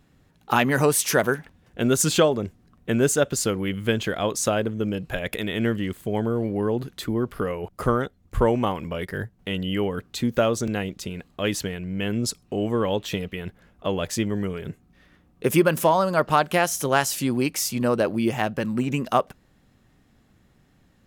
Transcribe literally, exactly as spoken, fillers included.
I'm your host, Trevor. And this is Sheldon. In this episode, we venture outside of the mid-pack and interview former World Tour pro, current pro mountain biker, and your two thousand nineteen Iceman men's overall champion, Alexi Vermeulen. If you've been following our podcast the last few weeks, you know that we have been leading up